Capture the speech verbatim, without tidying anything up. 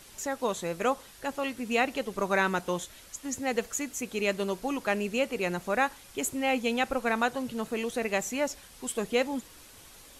εξακόσια ευρώ καθ' όλη τη διάρκεια του προγράμματος. Στη συνέντευξή της, η κυρία Αντωνοπούλου κάνει ιδιαίτερη αναφορά και στη νέα γενιά προγραμμάτων κοινοφελούς εργασίας που στοχεύουν